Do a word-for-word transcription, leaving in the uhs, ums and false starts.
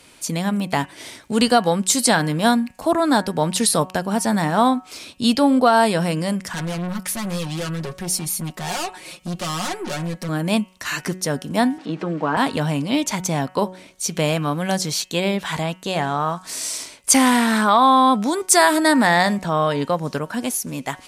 진행합니다. 우리가 멈추지 않으면 코로나도 멈출 수 없다고 하잖아요. 이동과 여행은 감염 확산의 위험을 높일 수 있으니까요. 이번 연휴 동안엔 가급적이면 이동과 여행을 자제하고 집에 머물러 주시길 바랄게요. 자, 어, 문자 하나만 더 읽어보도록 하겠습니다.